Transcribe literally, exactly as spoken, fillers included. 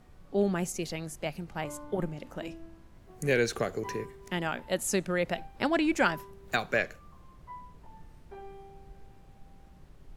all my settings back in place automatically. Yeah, it is quite cool tech. I know, it's super epic. And what do you drive? Outback.